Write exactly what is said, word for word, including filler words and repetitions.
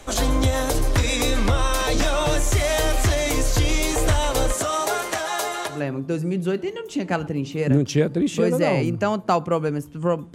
Уже нет, ты maior сердце из чистого zolata. Problema, em dois mil e dezoito ele não tinha aquela trincheira. Não tinha trincheira, Pois é, não. Então tá o problema. Esse pro